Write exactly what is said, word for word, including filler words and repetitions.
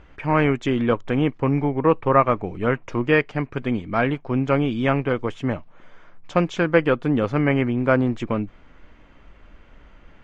평화유지 인력 등이 본국으로 돌아가고 열두 개 캠프 등이 말리 군정이 이양될 것이며 천칠백팔십육 명의 민간인 직원